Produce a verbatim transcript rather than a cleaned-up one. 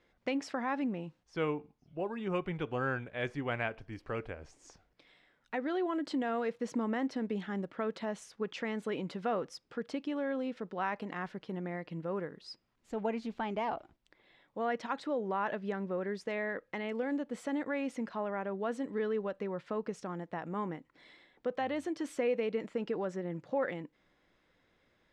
Thanks for having me. So, what were you hoping to learn as you went out to these protests? I really wanted to know if this momentum behind the protests would translate into votes, particularly for Black and African American voters. So what did you find out? Well, I talked to a lot of young voters there, and I learned that the Senate race in Colorado wasn't really what they were focused on at that moment. But that isn't to say they didn't think it wasn't important.